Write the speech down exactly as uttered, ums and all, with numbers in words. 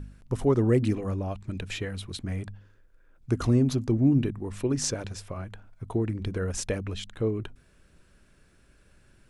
before the regular allotment of shares was made, the claims of the wounded were fully satisfied according to their established code.